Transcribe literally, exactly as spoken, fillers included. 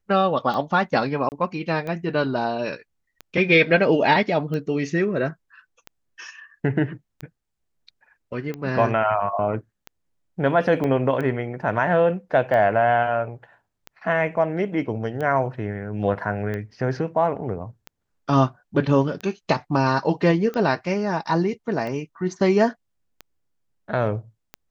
nó, hoặc là ông phá trận nhưng mà ông có kỹ năng á, cho nên là cái game đó nó ưu ái cho ông hơn tôi xíu rồi đó. Ủa nhưng Còn mà ờ, nếu mà chơi cùng đồng đội thì mình thoải mái hơn, cả kể là hai con nít đi cùng với nhau thì một thằng thì chơi support cũng được. ờ bình thường cái cặp mà ok nhất á là cái uh, Alice với lại Chrissy á. Ờ